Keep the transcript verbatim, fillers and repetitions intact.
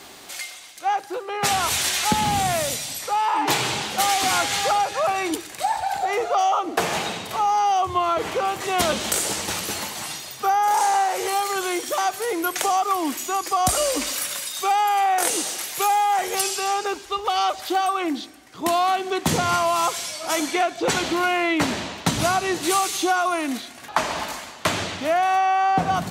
That's Amira! Hey! Hey! They are struggling! He's on! Oh my goodness! Bang! Everything's happening! The bottles! The bottles! Bang! Bang! And then it's the last challenge! Climb the tower and get to the green! That is your challenge! Get up!